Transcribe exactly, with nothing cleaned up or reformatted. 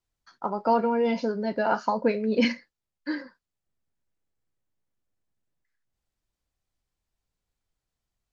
啊，我高中认识的那个好闺蜜。